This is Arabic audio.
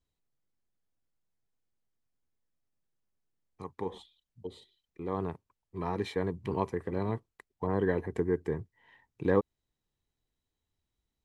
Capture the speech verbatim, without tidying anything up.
طب بص بص، لو انا، معلش يعني بدون قطع كلامك، وهنرجع للحته دي تاني. لو